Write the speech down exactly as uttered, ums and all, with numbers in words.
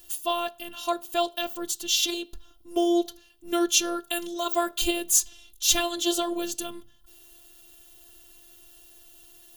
fought in heartfelt efforts to shape, mold, nurture, and love our kids, challenges our wisdom,